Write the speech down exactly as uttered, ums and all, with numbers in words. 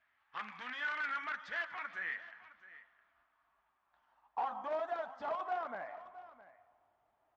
हम दुनिया में नंबर छह पर थे और दो हज़ार चौदह में